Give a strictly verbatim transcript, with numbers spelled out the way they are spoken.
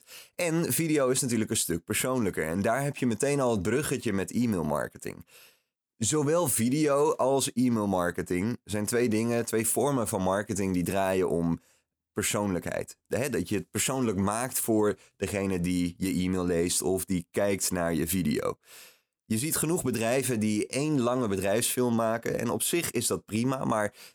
En video is natuurlijk een stuk persoonlijker. En daar heb je meteen al het bruggetje met e-mailmarketing. Zowel video als e-mailmarketing zijn twee dingen, twee vormen van marketing die draaien om persoonlijkheid. Dat je het persoonlijk maakt voor degene die je e-mail leest of die kijkt naar je video. Je ziet genoeg bedrijven die één lange bedrijfsfilm maken en op zich is dat prima, maar